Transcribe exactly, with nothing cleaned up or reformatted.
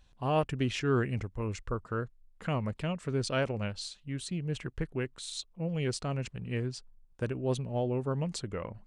Ah, to be sure, interposed Perker. Come, account for this idleness. You see, Mister Pickwick's only astonishment is, that it wasn't all over months ago.